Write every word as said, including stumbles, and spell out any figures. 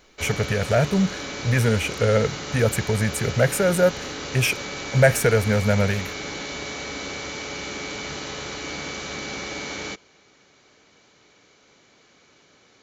Sokat ilyet látunk, bizonyos uh, piaci pozíciót megszerzett, és megszerezni az nem elég.